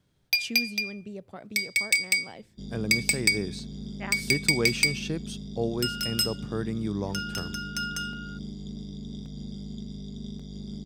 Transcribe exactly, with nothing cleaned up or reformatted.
choose you and be a part, be your partner in life. And let me say this: yeah. situationships always end up hurting you long term.